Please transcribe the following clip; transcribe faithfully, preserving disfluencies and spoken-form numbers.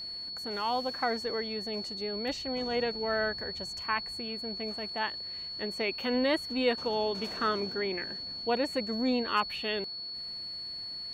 And all the cars that we're using to do mission related work or just taxis and things like that, and say, can this vehicle become greener? What is the green option?